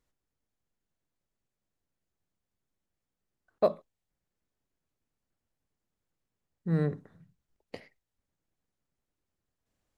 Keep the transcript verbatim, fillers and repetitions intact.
Oh, mm.